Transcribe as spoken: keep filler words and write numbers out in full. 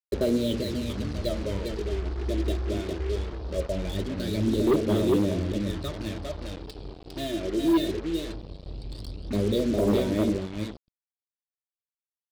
tay nghe cho nghe trong vào trong chặt vào, rồi còn lại chúng ta găm dây lướt vào điện nè, trong nè tóc nè tóc nè, ha, đúng nha đúng nha, đầu đen đầu lại.